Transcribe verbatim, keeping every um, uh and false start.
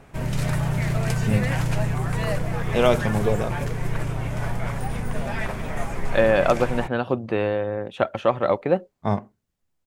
ايه رايك في الموضوع ده؟ آه، قصدك ان احنا ناخد آه، شقة شهر او كده؟ اه.